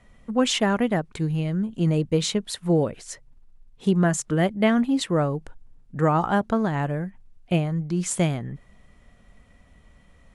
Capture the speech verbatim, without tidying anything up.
was shouted up to him in a bishop's voice. He must let down his rope, draw up a ladder, and descend.